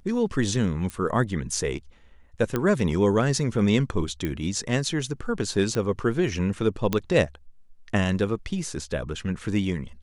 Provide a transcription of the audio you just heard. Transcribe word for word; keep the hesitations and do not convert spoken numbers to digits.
We will presume, for argument's sake, that the revenue arising from the impost duties answers the purposes of a provision for the public debt and of a peace establishment for the Union.